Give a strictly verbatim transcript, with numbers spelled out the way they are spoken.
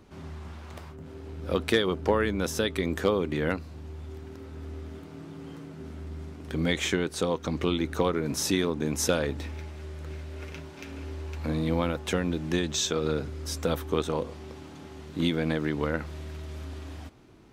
Okay, we're pouring the second coat here to make sure it's all completely coated and sealed inside. And you want to turn the dish so the stuff goes all even everywhere.